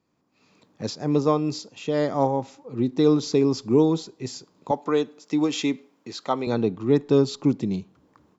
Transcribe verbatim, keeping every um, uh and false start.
As Amazon's share of retail sales grows its corporate stewardship is coming under greater scrutiny